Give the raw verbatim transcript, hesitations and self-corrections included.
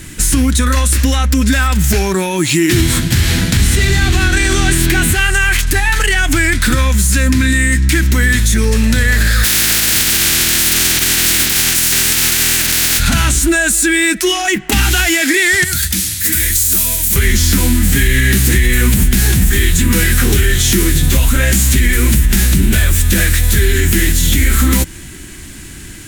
суть розплату для ворогів. Сілля варилось в казанах темряви, кров землі кипить у них. Гасне світло й падає гріх. Криксовий шум вітрів, відьми кличуть до хрестів, не втекти від їх рук.